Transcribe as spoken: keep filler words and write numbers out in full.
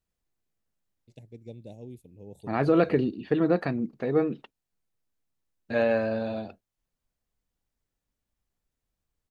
عملت حاجات جامده قوي، فاللي هو انا خد عايز اقول لك يعني. الفيلم ده كان تقريبا آه